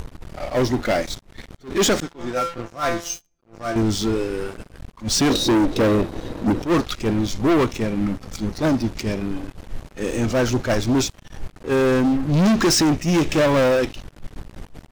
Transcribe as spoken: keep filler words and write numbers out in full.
aos locais. Eu já fui convidado para vários, vários uh, concertos, quer no Porto, quer em Lisboa, quer no Pavilhão Atlântico, quer uh, em vários locais, mas uh, nunca senti aquela,